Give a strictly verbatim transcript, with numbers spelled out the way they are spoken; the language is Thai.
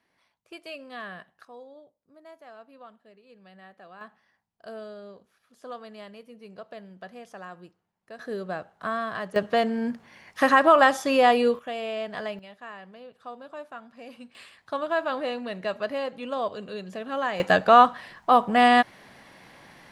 ที่จริงอ่ะเขาไม่แน่ใจว่าพี่บอลเคยได้ยินไหมนะแต่ว่าเออสโลเวเนียนี่จริงๆก็เป็นประเทศสลาวิกก็คือแบบอ่าอาจจะเป็นคล้ายๆพวกรัสเซียยูเครนอะไรอย่างเงี้ยค่ะไม่เขาไม่ค่อยฟังเพลงเขาไม่ค่อยฟังเพลงเหมือนกับประเทศยุโรปอื่นๆสักเท่าไหร่แต่ก็ออกแนว